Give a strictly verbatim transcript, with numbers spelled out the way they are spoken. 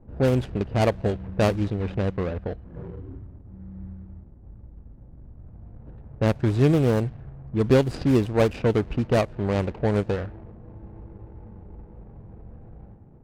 flames from the catapult without using your sniper rifle. Now after zooming in, you'll be able to see his right shoulder peek out from around the corner there.